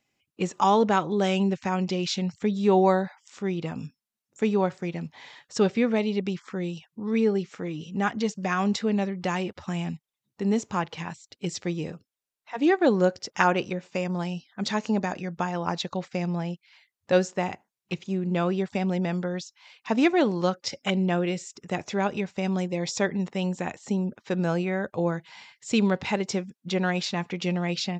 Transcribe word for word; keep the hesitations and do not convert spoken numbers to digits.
is all about laying the foundation for your freedom, for your freedom. So if you're ready to be free, really free, not just bound to another diet plan, then this podcast is for you. Have you ever looked out at your family? I'm talking about your biological family, those that, if you know your family members, have you ever looked and noticed that throughout your family, there are certain things that seem familiar or seem repetitive generation after generation?